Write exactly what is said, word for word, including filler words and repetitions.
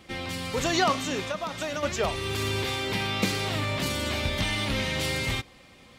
我就幼稚，才把他追那么久。